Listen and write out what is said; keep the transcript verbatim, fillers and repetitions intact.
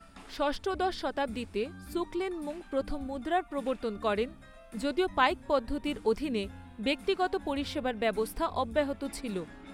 ষষ্ঠদশ শতাব্দীতে সুক্লেনমুং প্রথম মুদ্রার প্রবর্তন করেন, যদিও পাইক পদ্ধতির অধীনে ব্যক্তিগত পরিষেবার ব্যবস্থা অব্যাহত ছিল।